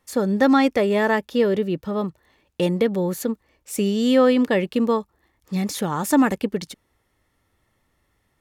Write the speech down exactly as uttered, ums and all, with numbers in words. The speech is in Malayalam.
സ്വന്തമായി തയ്യാറാക്കിയ ഒരു വിഭവം എൻറെ ബോസും സി. ഇ. ഒ. യും കഴിക്കുമ്പോ ഞാൻ ശ്വാസം അടക്കിപ്പിടിച്ചു.